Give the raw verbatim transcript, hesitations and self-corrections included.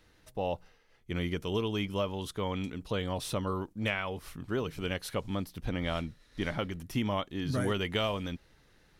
Ball. You know, you get the little league levels going and playing all summer now, really for the next couple months, depending on, you know, how good the team is right. and where they go. And then